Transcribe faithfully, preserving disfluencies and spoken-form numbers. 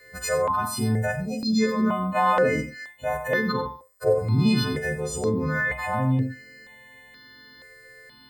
Akcję nie idzie ona dalej, dlatego obniży tego słodu na ekranie.